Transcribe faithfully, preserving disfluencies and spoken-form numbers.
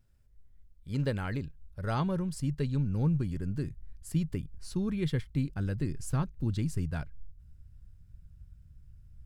இந்த நாளில் ராமரும் சீதையும் நோன்பு இருந்து சீதை சூர்ய ஷஷ்டி அல்லது சாத் பூஜை செய்தார்.